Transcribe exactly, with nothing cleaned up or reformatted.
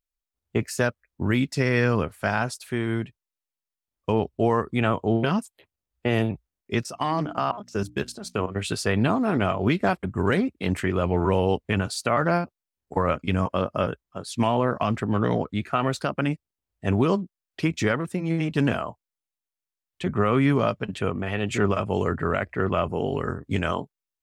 except retail or fast food or, or you know, or nothing. And it's on us as business owners to say, no, no, no, we got a great entry-level role in a startup or a, you know, a, a, a smaller entrepreneurial e-commerce company, and we'll teach you everything you need to know to grow you up into a manager level or director level or, you know,